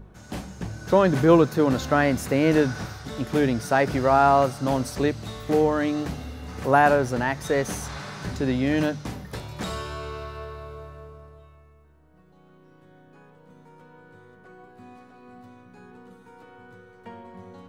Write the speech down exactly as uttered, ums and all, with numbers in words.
Trying to build it to an Australian standard, including safety rails, non-slip flooring, ladders and access to the unit.